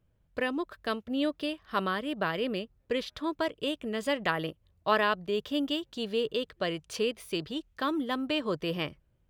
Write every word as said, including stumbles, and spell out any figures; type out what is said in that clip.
प्रमुख कंपनियों के हमारे बारे में पृष्ठों पर एक नज़र डालें और आप देखेंगे कि वे एक परिच्छेद से भी कम लंबे होते हैं।